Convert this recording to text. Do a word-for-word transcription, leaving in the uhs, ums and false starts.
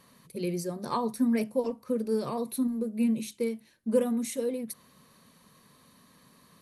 televizyonda altın rekor kırdı, altın bugün işte gramı şöyle yüksek.